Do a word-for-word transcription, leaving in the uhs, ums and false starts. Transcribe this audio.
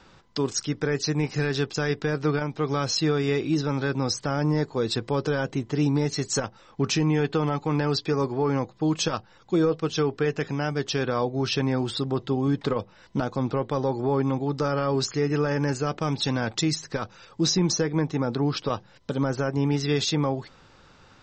Turski predsjednik Recep Tayyip Erdogan proglasio je izvanredno stanje koje će potrajati tri mjeseca. Učinio je to nakon neuspjelog vojnog puča koji je otpočeo u petak navečer, a ugušen je u subotu ujutro. Nakon propalog vojnog udara uslijedila je nezapamćena čistka u svim segmentima društva. Prema zadnjim izvješćima u